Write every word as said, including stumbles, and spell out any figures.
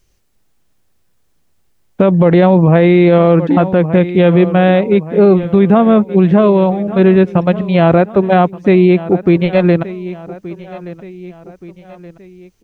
सब बढ़िया हूँ भाई। और जहाँ तक है कि अभी मैं एक अ, दुविधा में उलझा हुआ हूँ, मेरे जो समझ नहीं आ रहा है, तो मैं आपसे एक ओपिनियन लेना।